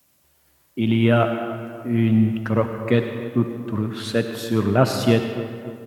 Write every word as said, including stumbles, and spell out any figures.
Il y a une croquette toute roussette sur l'assiette.